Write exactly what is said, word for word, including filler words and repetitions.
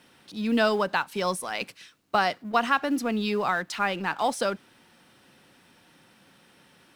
You know what that feels like. But what happens when you are tying that also